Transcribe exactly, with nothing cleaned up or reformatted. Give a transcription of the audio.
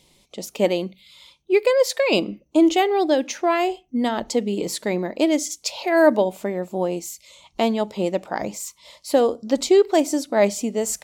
Just kidding. You're going to scream. In general, though, try not to be a screamer. It is terrible for your voice, and you'll pay the price. So the two places where I see this